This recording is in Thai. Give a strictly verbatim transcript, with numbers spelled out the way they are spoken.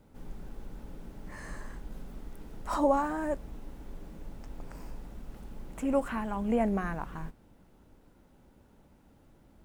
เพราะว่าที่ลูกค้าร้องเรียนมาเหรอคะ